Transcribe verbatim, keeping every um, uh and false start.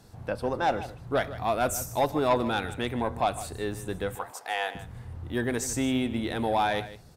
That's all that matters. Right. Uh, that's ultimately all that matters. Making more putts is the difference. And you're going to see the M O I